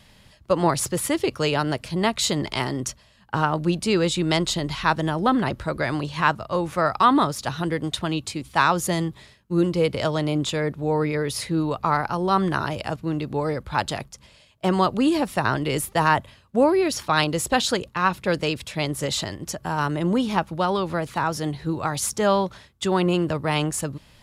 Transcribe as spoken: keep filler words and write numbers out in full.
But more specifically on the connection end, uh, we do, as you mentioned, have an alumni program. We have over almost one hundred twenty-two thousand wounded, ill, and injured warriors who are alumni of Wounded Warrior Project. And what we have found is that warriors find, especially after they've transitioned, um, and we have well over a thousand who are still joining the ranks of